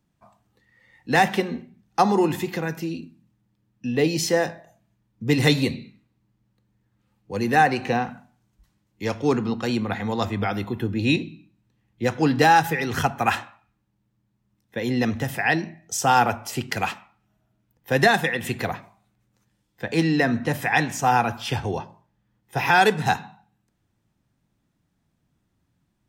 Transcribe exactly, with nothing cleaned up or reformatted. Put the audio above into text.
لكن أمر الفكرة ليس بالهين، ولذلك يقول ابن القيم رحمه الله في بعض كتبه، يقول دافع الخطرة فإن لم تفعل صارت فكرة، فدافع الفكرة، فإن لم تفعل صارت شهوة، فحاربها.